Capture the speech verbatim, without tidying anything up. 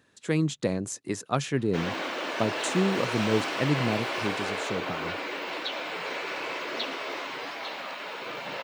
strange dance is ushered in by two of the most enigmatic pages of Chopin.